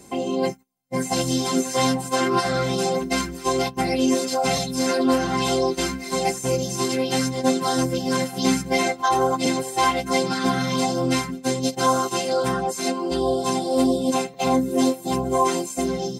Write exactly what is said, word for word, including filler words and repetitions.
Everything I see.